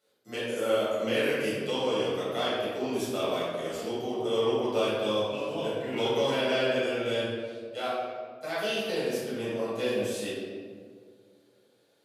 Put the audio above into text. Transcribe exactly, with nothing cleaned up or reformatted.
Me, ö, merkintuo, jonka kaikki tunnistaa, vaikka jos luku, ö, lukutaito, logo, logo ja näin edelleen. Ja tämä viihteellistyminen on tehnyt siitä